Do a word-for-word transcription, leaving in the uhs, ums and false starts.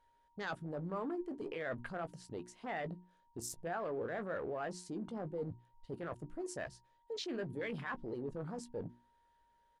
Now, from the moment that the Arab cut off the snake's head, the spell, or whatever it was, seemed to have been taken off the princess, and she lived very happily with her husband.